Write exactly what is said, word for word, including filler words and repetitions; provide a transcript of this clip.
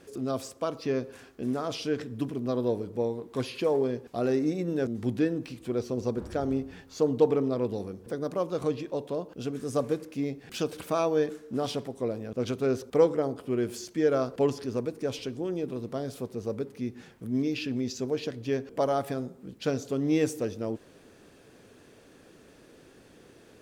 Na wsparcie naszych dóbr narodowych, bo kościoły, ale i inne budynki, które są zabytkami, są dobrem narodowym. Tak naprawdę chodzi o to, żeby te zabytki przetrwały nasze pokolenia. Także to jest program, który wspiera polskie zabytki, a szczególnie, drodzy Państwo, te zabytki w mniejszych miejscowościach, gdzie parafian często nie stać na